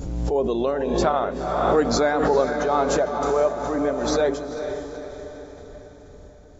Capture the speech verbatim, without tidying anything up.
for the learning time. For example, under John chapter twelve, the three member section,